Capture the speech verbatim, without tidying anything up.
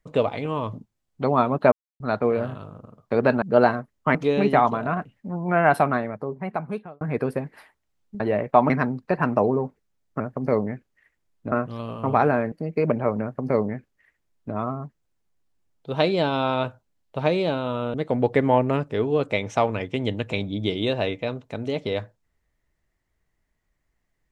Cờ bảy đúng không? Đúng rồi, mới cơ là tôi ờ, À, tự tin là gọi là hoàn ghê mấy vậy trò mà nó trời. nó ra sau này mà tôi thấy tâm huyết hơn thì tôi sẽ là vậy, còn mấy thành cái thành tựu luôn. Ờ, thông thường nữa đó. Không phải Ờ, là cái, cái bình thường nữa, thông thường nữa đó. tôi thấy ờ, tôi thấy ờ, mấy con Pokemon nó kiểu càng sau này cái nhìn nó càng dị dị á thầy, cảm cảm giác vậy á.